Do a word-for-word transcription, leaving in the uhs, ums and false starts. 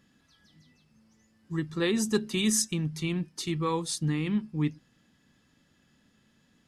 Replace the T's in Tim Tebow's name with